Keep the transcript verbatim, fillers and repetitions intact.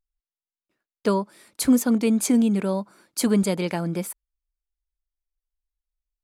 또 충성된 증인으로 죽은 자들 가운데서